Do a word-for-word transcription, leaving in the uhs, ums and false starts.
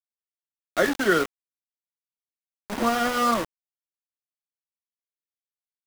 Are you serious? Wow.